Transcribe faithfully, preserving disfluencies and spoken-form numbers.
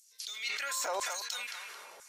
तो मित्रों सौ